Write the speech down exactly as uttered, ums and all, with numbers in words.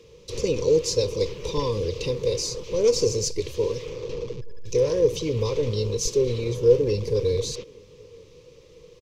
Playing old stuff like Pong or Tempest. What else is this good for? There are a few modern games that still use rotary encoders.